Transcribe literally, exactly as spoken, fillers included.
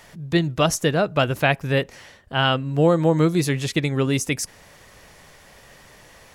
been busted up by the fact that um, more and more movies are just getting released ex-